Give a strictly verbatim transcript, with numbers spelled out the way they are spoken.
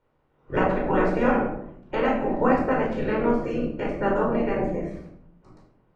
La tripulación era compuesta de chilenos y estadounidenses.